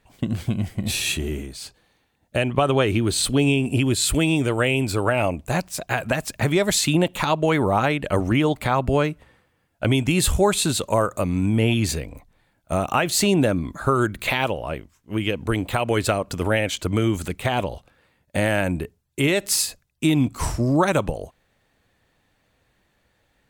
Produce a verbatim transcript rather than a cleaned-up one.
Jeez. And by the way, he was swinging. He was swinging the reins around. That's uh, that's. Have you ever seen a cowboy ride? A real cowboy? I mean, these horses are amazing. Uh, I've seen them herd cattle. I we get bring cowboys out to the ranch to move the cattle, and it's incredible.